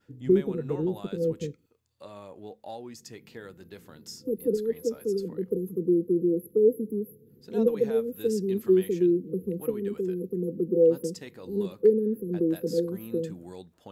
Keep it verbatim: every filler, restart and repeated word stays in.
You may want to normalize, which uh, will always take care of the difference in screen sizes for you. So now that we have this information, what do we do with it? Let's take a look at that screen to world point.